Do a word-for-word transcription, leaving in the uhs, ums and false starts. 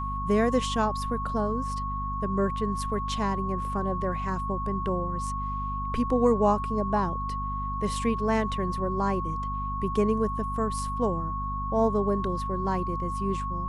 There the shops were closed. The merchants were chatting in front of their half-open doors. People were walking about. The street lanterns were lighted. Beginning with the first floor, all the windows were lighted as usual.